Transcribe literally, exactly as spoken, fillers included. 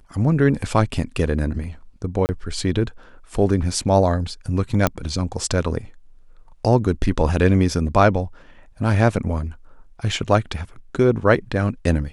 I'm wondering if I can't get an enemy, the boy proceeded, folding his small arms and looking up at his uncle steadily. All good people had enemies in the Bible, and I haven't one. I should like to have a good, right-down enemy.